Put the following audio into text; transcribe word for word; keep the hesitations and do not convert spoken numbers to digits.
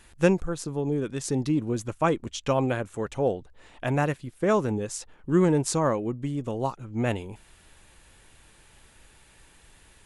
Then Percival knew that this indeed was the fight which Domna had foretold, and that if he failed in this, ruin and sorrow would be the lot of many.